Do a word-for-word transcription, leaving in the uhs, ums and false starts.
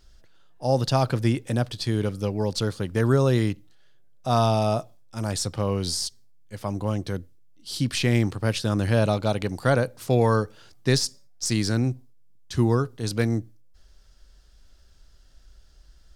all the talk of the ineptitude of the World Surf League. They really, uh, and I suppose if I'm going to heap shame perpetually on their head, I've got to give them credit for this season. Tour has been